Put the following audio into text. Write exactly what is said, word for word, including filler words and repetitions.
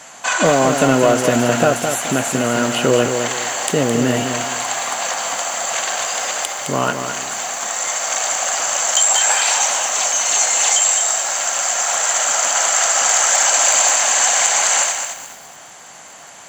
Oh, I don't know what I was doing there. That's just messing around, surely. Dear me. Right.